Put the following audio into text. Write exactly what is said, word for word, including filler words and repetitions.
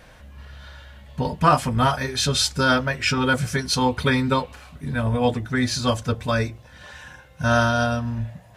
But apart from that, it's just uh, make sure everything's all cleaned up, you know, all the grease is off the plate. Um,